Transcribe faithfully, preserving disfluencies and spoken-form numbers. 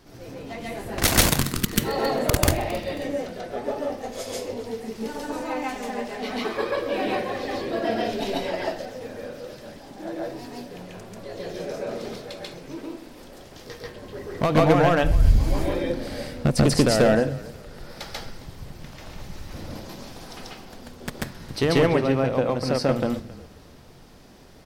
Well, good, well, good morning. morning. Let's, Let's get, get started. started. Jim, Jim, would you like, would you like to open us up and